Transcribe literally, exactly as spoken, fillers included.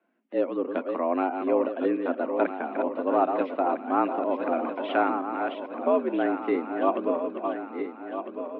ee cudurka corona iyo wacyigelinta dhakhtarka oo toddobaad kasta aad maanta oo kala maqashaan covid nineteen waa cudur